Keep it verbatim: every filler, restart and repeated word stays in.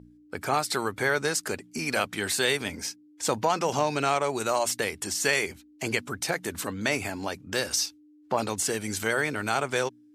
The cost to repair this could eat up your savings. So bundle home and auto with Allstate to save and get protected from mayhem like this. Bundled savings variant are not available.